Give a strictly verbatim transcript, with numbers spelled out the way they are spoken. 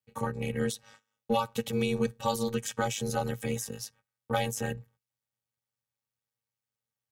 coordinators walked to me with puzzled expressions on their faces. Ryan said,